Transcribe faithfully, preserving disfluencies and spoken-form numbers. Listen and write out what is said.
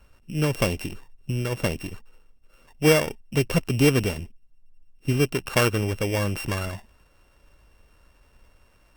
No, thank you. No, thank you. Well, they cut the dividend. He looked at Tarzan with a wan smile.